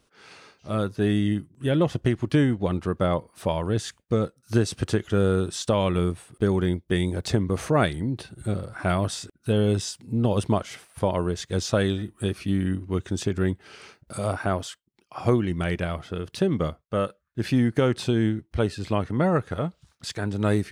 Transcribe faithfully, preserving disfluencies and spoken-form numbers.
Uh, the yeah, a lot of people do wonder about fire risk, but this particular style of building, being a timber framed uh, house, there is not as much fire risk as, say, if you were considering a house wholly made out of timber. But if you go to places like America, Scandinavia,